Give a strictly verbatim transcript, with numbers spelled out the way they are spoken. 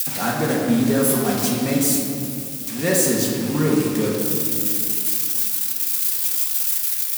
I'm going to be there for my teammates. This is really good.